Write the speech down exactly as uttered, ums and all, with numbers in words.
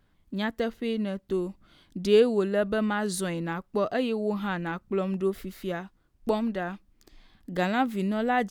nyateƒee nèto, ɖe wòle be mazɔe nàkpɔ eye wò hã nàkplɔm ɖo fifia, kpɔm ɖa. Galãvinɔ la